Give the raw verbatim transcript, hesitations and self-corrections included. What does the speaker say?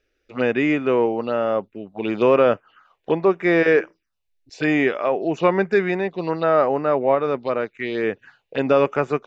esmeril o una pu- pulidora. Punto que sí, ah, usualmente viene con una, una guarda para que en dado caso